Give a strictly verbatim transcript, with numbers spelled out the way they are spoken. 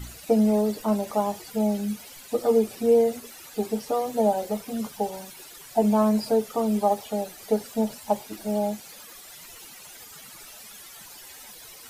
Fingers on a glass ring will overhear the whistle they are looking for. A non-circling vulture still sniffs at the air.